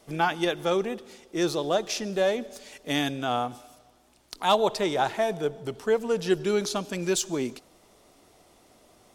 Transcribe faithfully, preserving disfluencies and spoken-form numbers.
not yet voted, is Election Day. And uh, I will tell you, I had the, the privilege of doing something this week.